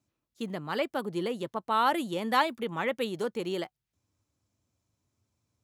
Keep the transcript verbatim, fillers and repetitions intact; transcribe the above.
இந்த மலைப்பகுதில எப்பப் பாரு ஏன் தான் இப்படி மழை பெய்யுதோ தெரியல.